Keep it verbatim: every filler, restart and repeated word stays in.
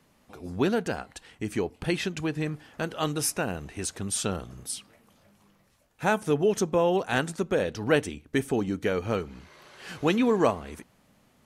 will adapt if you're patient with him and understand his concerns. Have the water bowl and the bed ready before you go home. When you arrive,